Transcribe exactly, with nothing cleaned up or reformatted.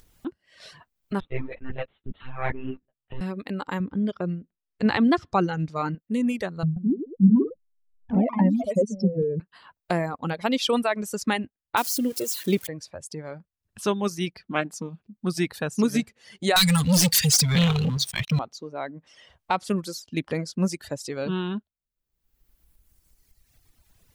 nachdem wir in den letzten Tagen ähm, in einem anderen, in einem Nachbarland waren, in den Niederlanden. Mhm. Bei einem Festival. Äh, und da kann ich schon sagen, das ist mein absolutes Lieblingsfestival. So Musik, meinst du? Musikfestival. Musik, ja genau, Musikfestival, ja, das muss ich vielleicht nochmal zu sagen. Absolutes Lieblingsmusikfestival. Mhm.